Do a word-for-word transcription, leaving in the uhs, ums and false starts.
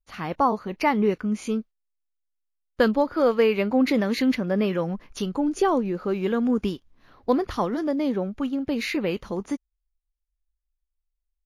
财报和战略更新。本播客为人工智能生成的内容仅供教育和娱乐目的，我们讨论的内容不应被视为投资。